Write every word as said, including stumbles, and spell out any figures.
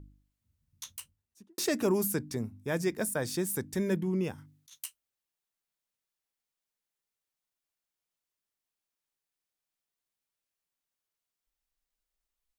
Cikin shekaru sittin, ya je ƙasashe sittin na duniya.